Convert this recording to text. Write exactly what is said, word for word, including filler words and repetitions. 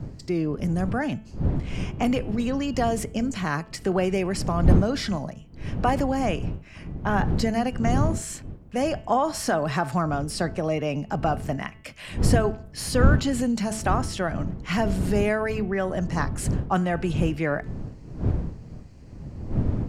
do in their brain. And it really does impact the way they respond emotionally. By the way, uh, genetic males, they also have hormones circulating above the neck. So surges in testosterone have very real impacts on their behavior.